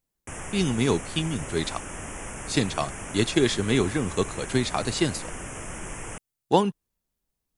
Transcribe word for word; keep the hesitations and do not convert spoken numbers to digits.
并没有拼命追查，现场也确实没有任何可追查的线索。汪